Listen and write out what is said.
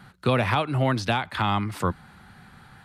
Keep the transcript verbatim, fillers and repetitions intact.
Go to houghton horns dot com for